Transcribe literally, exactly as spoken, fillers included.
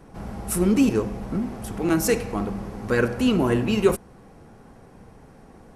fundido. ¿Mm? Supónganse que cuando vertimos el vidrio